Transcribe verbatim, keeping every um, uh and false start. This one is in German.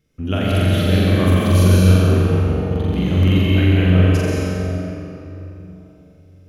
Leicht und schnell bewaffnete Söldner angeworben und in die Armee eingearbeitet.